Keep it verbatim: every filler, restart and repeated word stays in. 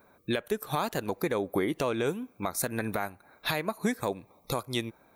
lập tức hóa thành một cái đầu quỷ to lớn, mặt xanh nanh vàng, hai mắt huyết hồng, thoạt nhìn